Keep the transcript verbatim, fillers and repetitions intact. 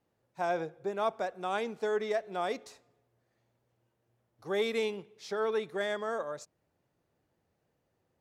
have been up at nine thirty at night grading Shirley Grammer or